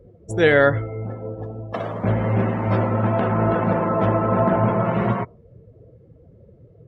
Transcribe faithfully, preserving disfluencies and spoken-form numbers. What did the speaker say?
It's there.